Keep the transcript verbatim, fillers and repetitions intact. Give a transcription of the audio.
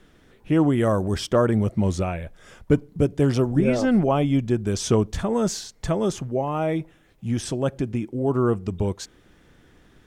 Here we are. We're starting with Mosiah. But but there's a reason yeah. why you did this. So tell us tell us why you selected the order of the books.